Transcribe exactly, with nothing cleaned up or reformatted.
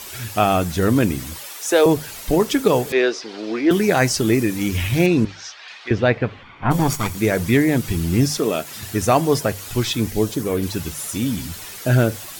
uh, Germany. So Portugal is really isolated. It hangs. It's like a almost like the Iberian Peninsula. It's almost like pushing Portugal into the sea. Uh,